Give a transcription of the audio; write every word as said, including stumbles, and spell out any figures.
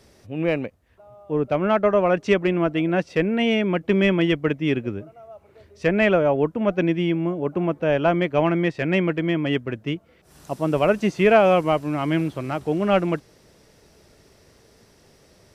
உண்மையான்மை ஒரு தமிழ்நாட்டோட வளர்ச்சி அப்படின்னு பார்த்தீங்கன்னா சென்னையை மட்டுமே மையப்படுத்தி இருக்குது. சென்னையில் ஒட்டுமொத்த நிதியும் ஒட்டுமொத்த எல்லாமே கவனமே சென்னை மட்டுமே மையப்படுத்தி அப்போ அந்த வளர்ச்சி சீராக அமையும்னு சொன்னால் கொங்கு நாடு மட்டும்